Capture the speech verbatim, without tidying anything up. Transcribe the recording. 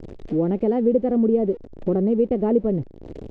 உனக்கெல்லாம் வீடு தர முடியாது. உடனே வீட்டை காலி பண்ணு.